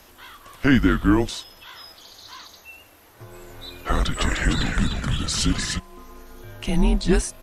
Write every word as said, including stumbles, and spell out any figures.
Hey there, girls. How did you handle living in the city? Can he just